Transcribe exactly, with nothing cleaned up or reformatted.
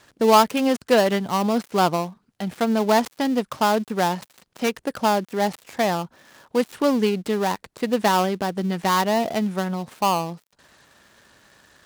The walking is good and almost level, and from the west end of Cloud's Rest, take the Cloud's Rest Trail, which will lead direct to the valley by the Nevada and Vernal Falls.